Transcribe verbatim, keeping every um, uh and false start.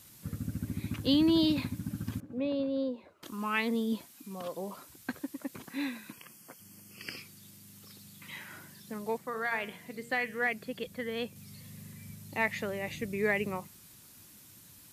Eeny, meeny, miny, mo. Gonna go for a ride. I decided to ride Ticket today. Actually, I should be riding all